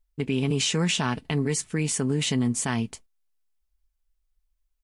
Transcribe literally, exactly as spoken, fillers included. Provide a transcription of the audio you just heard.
to be any sure shot and risk-free solution in sight.